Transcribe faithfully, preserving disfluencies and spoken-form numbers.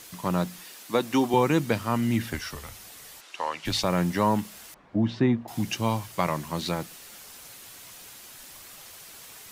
کند و دوباره به هم می فشرد تا آنکه سرانجام بوسه کوتاه بر آنها زد